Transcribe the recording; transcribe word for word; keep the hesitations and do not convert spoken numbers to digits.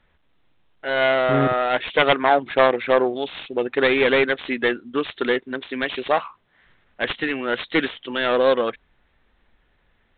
آه، اشتغل معاهم شهر شهر ونص، وبعد كده ايه الاقي نفسي دوست، لقيت نفسي ماشي صح، اشتري اشتري ستمية قرارة